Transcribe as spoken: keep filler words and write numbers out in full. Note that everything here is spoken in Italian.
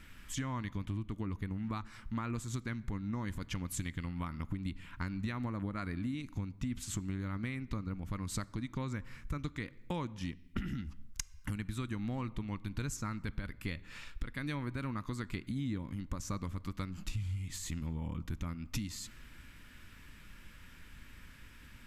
contro tutto quello che non va, ma allo stesso tempo noi facciamo azioni che non vanno, quindi andiamo a lavorare lì con tips sul miglioramento, andremo a fare un sacco di cose, tanto che oggi è un episodio molto molto interessante. Perché? Perché andiamo a vedere una cosa che io in passato ho fatto tantissime volte, tantissime